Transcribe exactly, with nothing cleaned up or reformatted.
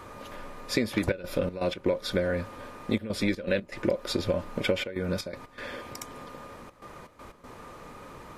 Seems to be better for larger blocks of area. You can also use it on empty blocks as well, which I'll show you in a sec.